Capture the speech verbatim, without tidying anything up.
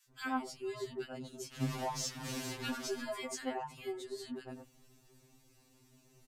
那也是因为日本的疫情的关系，所以不知道在这两天就是日本的